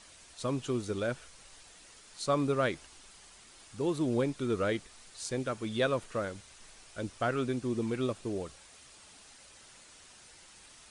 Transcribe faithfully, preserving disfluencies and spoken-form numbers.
Some chose the left, some the right. Those who went to the right sent up a yell of triumph and paddled into the middle of the ward.